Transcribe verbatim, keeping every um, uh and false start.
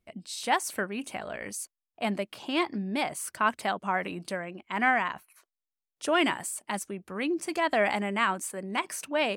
just for retailers, and the can't-miss cocktail party during N R F. Join us as we bring together and announce the next wave